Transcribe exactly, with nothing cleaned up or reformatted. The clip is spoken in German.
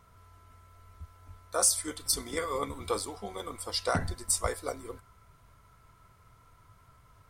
Das führte zu mehreren Untersuchungen und verstärkte die Zweifel an ihrem